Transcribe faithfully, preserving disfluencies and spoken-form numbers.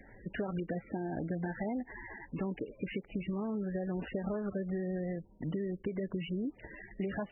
territoire du bassin de Marelles. Donc effectivement, nous allons faire œuvre de, de pédagogie, les